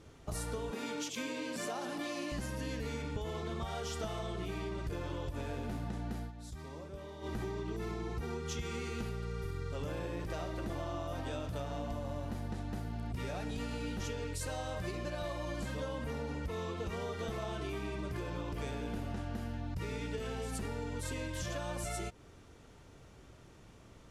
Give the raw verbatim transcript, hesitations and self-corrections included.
Lastovičky zahniezdili pod maštalným krovem. Skoro budú učiť letať mláďatá. Janíček sa vybral z domu odhodlaným krokem. Ide skúsiť šťastie.